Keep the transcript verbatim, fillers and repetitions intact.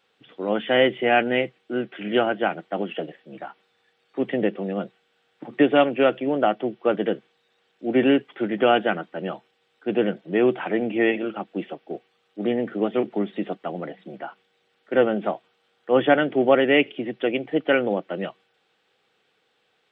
러시아의 제안을 들려하지 않았다고 주장했습니다. 푸틴 대통령은 북대서양조약기구 나토 국가들은 우리를 들으려 하지 않았다며 그들은 매우 다른 계획을 갖고 있었고 우리는 그것을 볼 수 있었다고 말했습니다. 그러면서 러시아는 도발에 대해 기습적인 퇴짜를 놓았다며